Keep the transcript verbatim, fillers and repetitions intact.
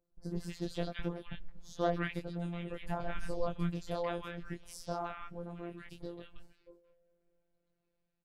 This is just a quick straight to the memory time, so I can tell every bit stop when I'm ready to do it.